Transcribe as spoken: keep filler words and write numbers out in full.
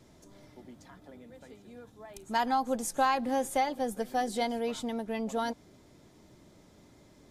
Badenoch, who described herself as the first generation immigrant, joined